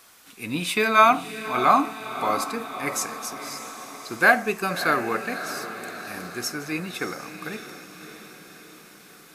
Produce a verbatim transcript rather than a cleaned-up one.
initial arm along positive x-axis. So that becomes our vertex, and this is the initial arm, correct?